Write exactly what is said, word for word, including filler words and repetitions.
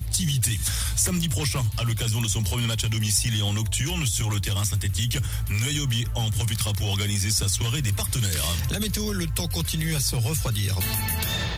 Activité. Samedi prochain, à l'occasion de son premier match à domicile et en nocturne sur le terrain synthétique, Neuilly en profitera pour organiser sa soirée des partenaires. La météo, le temps continue à se refroidir.